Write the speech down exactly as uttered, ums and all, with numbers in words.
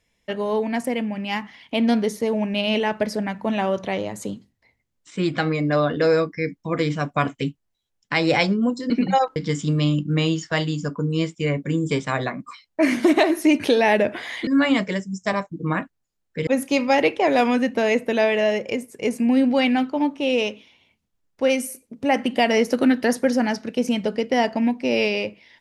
algo, una ceremonia en donde se une la persona con la otra y así. Sí, también lo, lo veo que por esa parte. Hay, hay muchos No, diferentes. Yo sí me, me visualizo con mi vestido de princesa blanco. sí, claro. Me imagino que les gustará firmar, pero Pues qué padre que hablamos de todo esto, la verdad. Es, es muy bueno como que, pues, platicar de esto con otras personas porque siento que te da como que